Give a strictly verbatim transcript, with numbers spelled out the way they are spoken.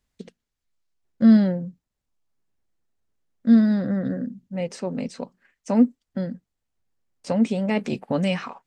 嗯嗯嗯嗯嗯，没错没错，总嗯总体应该比国内好。